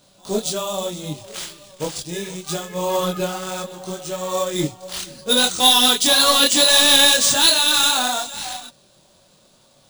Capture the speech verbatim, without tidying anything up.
کجایی گفتی جمادم کجایی به خاک اجل سرم